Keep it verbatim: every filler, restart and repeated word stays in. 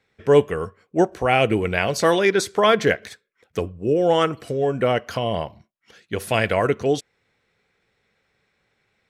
Broker, we're proud to announce our latest project, the war on porn dot com. You'll find articles